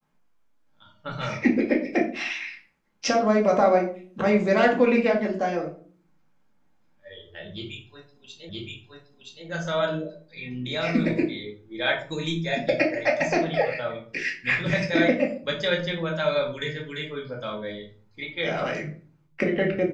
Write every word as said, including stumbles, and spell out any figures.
हाँ। चल भाई बता भाई। भाई विराट कोहली क्या खेलता है भाई? अरे यार, ये भी कोई पूछने का सवाल हुआ? इंडिया में होके विराट कोहली क्या खेलता है, किसको नहीं पता होगा? मेरे को लगता है भाई बच्चे बच्चे को पता होगा, बूढ़े से बूढ़े को भी पता होगा ये। क्रिकेट। हाँ भाई, क्रिकेट के